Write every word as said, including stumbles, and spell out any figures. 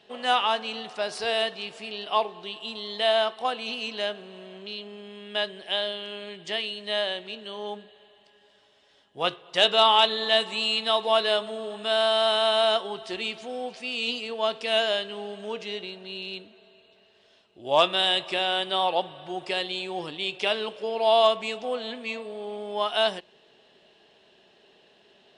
عن الفساد في الأرض إلا قليلا ممن أنجينا منهم واتبع الذين ظلموا ما أترفوا فيه وكانوا مجرمين وما كان ربك ليهلك القرى بظلم وأهل